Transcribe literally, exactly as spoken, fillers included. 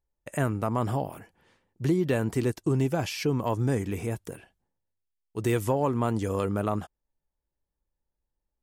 enda man har, blir den till ett universum av möjligheter. Och det val man gör mellan